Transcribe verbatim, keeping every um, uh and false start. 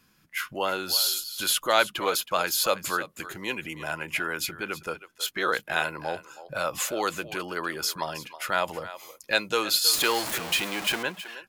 was described to us by Subvert, the community manager, as a bit of the spirit animal uh, for the delirious mind traveler. And those still continue to mint.